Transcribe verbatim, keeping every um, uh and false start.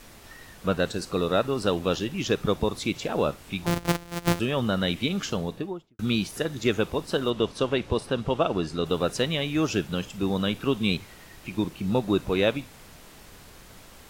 Badacze z Colorado zauważyli, że proporcje ciała w figurze wskazują na największą otyłość w miejscach, gdzie w epoce lodowcowej postępowały zlodowacenia i o żywność było najtrudniej. Figurki mogły pojawić